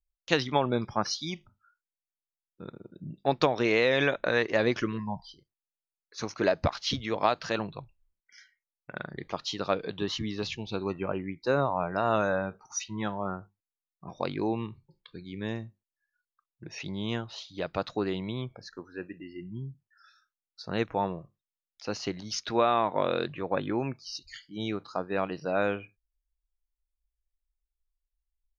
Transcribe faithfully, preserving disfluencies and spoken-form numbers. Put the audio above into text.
quasiment le même principe, euh, en temps réel euh, et avec le monde entier. Sauf que la partie durera très longtemps. Euh, les parties de, de civilisation, ça doit durer huit heures. Là, euh, pour finir euh, un royaume, entre guillemets, le finir, s'il n'y a pas trop d'ennemis, parce que vous avez des ennemis, ça en est pour un moment. Ça, c'est l'histoire euh, du royaume qui s'écrit au travers les âges.